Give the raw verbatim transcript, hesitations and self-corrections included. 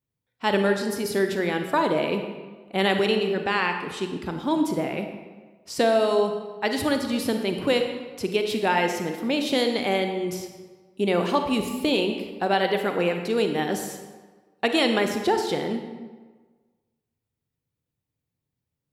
had emergency surgery on Friday, and I'm waiting to hear back if she can come home today. So I just wanted to do something quick to get you guys some information and, you know, help you think about a different way of doing this. Again, my suggestion